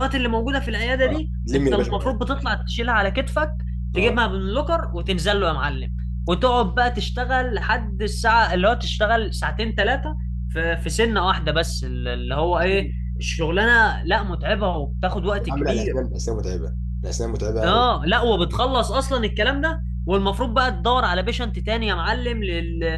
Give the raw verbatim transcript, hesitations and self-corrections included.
اللي موجوده في العياده اه دي لم انت يا باشا المفروض معاك. بتطلع تشيلها على كتفك، اه تجيبها من اللوكر وتنزل له يا معلم، وتقعد بقى تشتغل لحد الساعه اللي هو تشتغل ساعتين ثلاثه في في سنه واحده، بس اللي هو ايه، الشغلانه لا متعبه وبتاخد وقت عامل كبير. الاسنان، الاسنان متعبه، الاسنان متعبه قوي. اه لا، وبتخلص اصلا الكلام ده، والمفروض بقى تدور على بيشنت تاني يا معلم لل